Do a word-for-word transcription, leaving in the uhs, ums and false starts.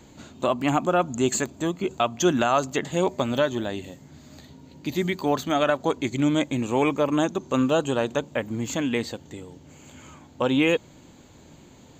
तो अब यहाँ पर आप देख सकते हो कि अब जो लास्ट डेट है वो पंद्रह जुलाई है। किसी भी कोर्स में अगर आपको इग्नू में इनरोल करना है तो पंद्रह जुलाई तक एडमिशन ले सकते हो। और ये